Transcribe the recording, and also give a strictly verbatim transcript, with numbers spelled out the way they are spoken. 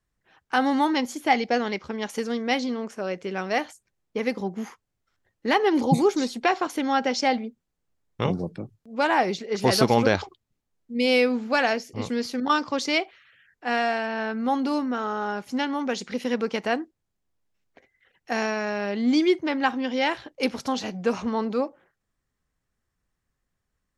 Un moment, même si ça allait pas dans les premières saisons, imaginons que ça aurait été l'inverse, il y avait Grogu. Là, même Grogu, je me suis pas forcément attachée à lui. On Non? voit pas. Voilà, je, je Trop l'adore toujours secondaire. pas. Mais voilà, c- Mm. je me suis moins accrochée. Euh, Mando, m'a- finalement, bah, j'ai préféré Bo-Katan. Euh, limite même l'armurière. Et pourtant, j'adore Mando.